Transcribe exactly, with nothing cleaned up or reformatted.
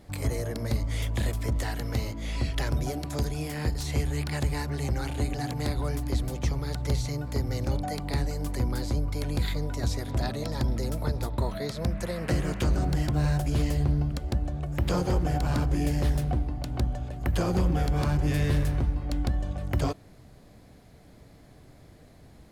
quererme, respetarme. También podría ser recargable, no arreglarme a golpes, mucho más decente, menos decadente, más inteligente, acertar el andén cuando coges un tren. Pero todo me va bien, todo me va bien, todo me va bien.